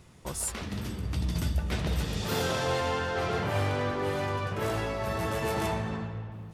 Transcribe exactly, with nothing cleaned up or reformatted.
aus.